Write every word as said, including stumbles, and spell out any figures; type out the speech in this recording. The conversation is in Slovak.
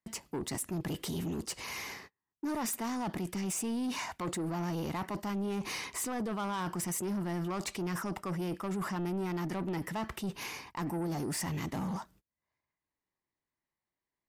účastne prikývnuť. Nora stála pri Tajsii, počúvala jej rapotanie, sledovala, ako sa snehové vločky na chlopkoch jej kožucha menia na drobné kvapky a gúľajú sa nadol.